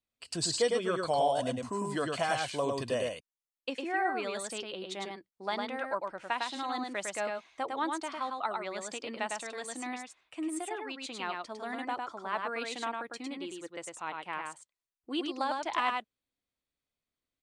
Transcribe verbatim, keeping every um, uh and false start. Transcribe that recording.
to schedule your call and improve your cash flow today. If you're a real estate agent, lender, or professional in Frisco that wants to help our real estate investor listeners, consider reaching out to learn about collaboration opportunities with this podcast. We'd love to add